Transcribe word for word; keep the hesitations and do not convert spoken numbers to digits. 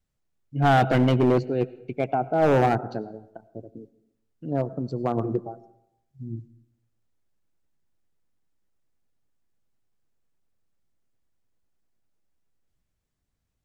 हाँ, पढ़ने के लिए उसको एक टिकट आता है, वो वहां से चला जाता है फिर अपने अपन सुखवांगुड़ी के पास। हम्म।